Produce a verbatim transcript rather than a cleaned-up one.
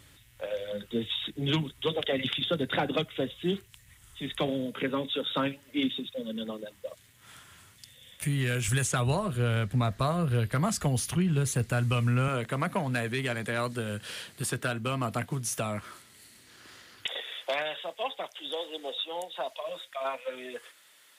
Euh, de, nous, nous autres, on qualifie ça de trad rock festif. C'est ce qu'on présente sur scène et c'est ce qu'on amène en album. Puis, euh, je voulais savoir, euh, pour ma part, euh, comment se construit là, cet album-là? Comment qu'on navigue à l'intérieur de, de cet album en tant qu'auditeur? Euh, ça passe par plusieurs émotions. Ça passe par... Euh,